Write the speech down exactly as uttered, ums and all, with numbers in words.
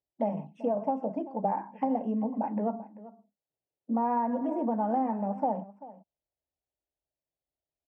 để chiều theo sở thích của bạn hay là ý muốn của bạn được. Mà những cái gì mà nó làm nó phải